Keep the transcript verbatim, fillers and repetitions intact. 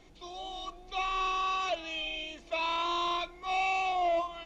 Tutta Lisa Moon!